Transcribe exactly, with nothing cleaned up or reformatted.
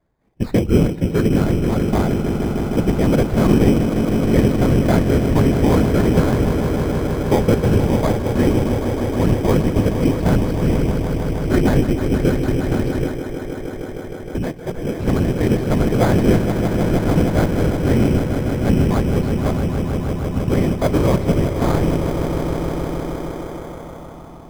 Assembly nineteen thirty-nine modified. With the Gambit accommodation, Gators coming factor twenty-four thirty-nine. Full bed position flight three, twenty-four fifty times three, three ninety The next human Gators coming advisor, coming factor three, and Mike Wilson coming. Way in Barbarossa five.